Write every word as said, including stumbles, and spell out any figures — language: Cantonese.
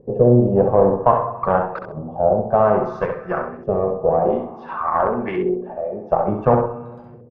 中意去北角琴行街食人薑鬼炒麵艇仔粥。